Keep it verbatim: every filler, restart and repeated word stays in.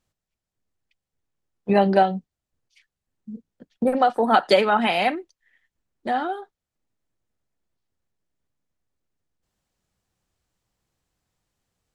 Gần gần, nhưng mà phù hợp chạy vào hẻm đó.